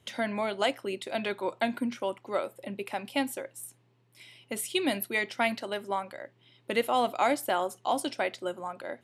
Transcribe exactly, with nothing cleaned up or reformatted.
turn more likely to undergo uncontrolled growth and become cancerous. As humans, we are trying to live longer, but if all of our cells also tried to live longer,